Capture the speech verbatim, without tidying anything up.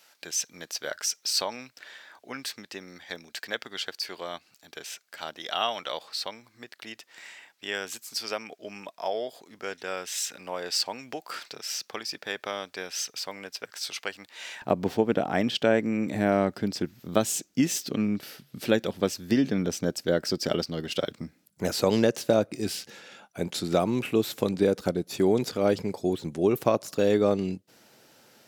des Netzwerks Song und mit dem Helmut Kneppe, Geschäftsführer des K D A und auch Song-Mitglied. Wir sitzen zusammen, um auch über das neue Songbook, das Policy Paper des Song-Netzwerks zu sprechen. Aber bevor wir da einsteigen, Herr Künzel, was ist und vielleicht auch was will denn das Netzwerk Soziales neu gestalten? Das Song-Netzwerk ist ein Zusammenschluss von sehr traditionsreichen großen Wohlfahrtsträgern.